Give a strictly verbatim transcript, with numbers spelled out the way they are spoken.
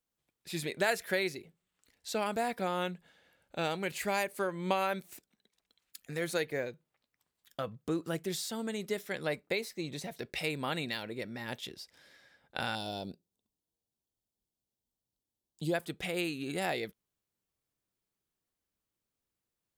Excuse me. That's crazy. So I'm back on. Uh, I'm going to try it for a month. And there's like a a boot. Like there's so many different, like basically you just have to pay money now to get matches. Um, you have to pay. Yeah. You have